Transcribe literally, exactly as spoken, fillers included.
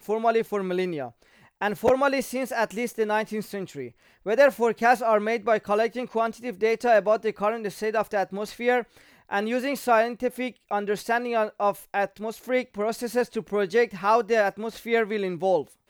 formally for millennia, and formally since at least the nineteenth century. Weather forecasts are made by collecting quantitative data about the current state of the atmosphere and using scientific understanding of atmospheric processes to project how the atmosphere will evolve.